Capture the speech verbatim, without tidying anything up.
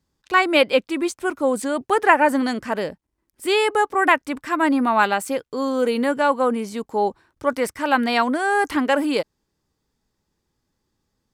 Climate एक्टिभिस्टफोरखौ जोबोद रागा जोंनो ओंखारो, जेबो प्रडाक्टिभ खामानि मावालासे ओरैनो गाव गावनि जिउखौ प्रटेस्ट खालामनायावनो थांगारहोयो!